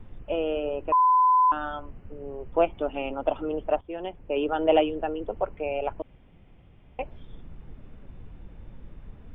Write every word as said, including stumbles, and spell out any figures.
eh, que estaban puestos en otras administraciones se iban del ayuntamiento porque las